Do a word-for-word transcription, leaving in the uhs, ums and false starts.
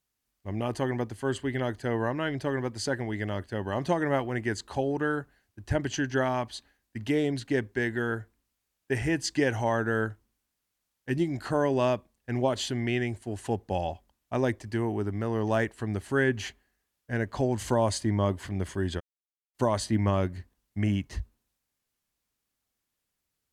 I'm not talking about the first week in October. I'm not even talking about the second week in October. I'm talking about when it gets colder, the temperature drops, the games get bigger, the hits get harder, and you can curl up and watch some meaningful football. I like to do it with a Miller Lite from the fridge and a cold Frosty mug from the freezer. Frosty mug, meat.